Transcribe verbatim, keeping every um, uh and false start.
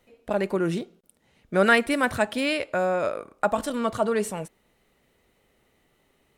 par l'écologie, mais on a été matraqués euh, à partir de notre adolescence.